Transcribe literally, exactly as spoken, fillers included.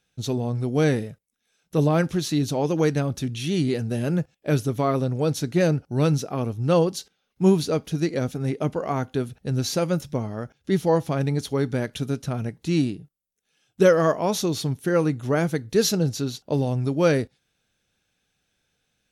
along the way. The line proceeds all the way down to G, and then, as the violin once again runs out of notes, moves up to the F in the upper octave in the seventh bar before finding its way back to the tonic D. There are also some fairly graphic dissonances along the way.